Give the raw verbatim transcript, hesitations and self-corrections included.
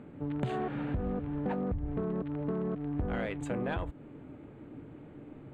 Alright, so now